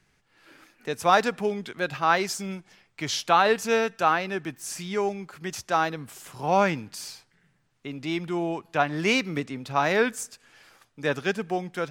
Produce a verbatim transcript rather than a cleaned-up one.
Der zweite Punkt wird heißen, gestalte deine Beziehung mit deinem Freund, indem du dein Leben mit ihm teilst. Und der dritte Punkt wird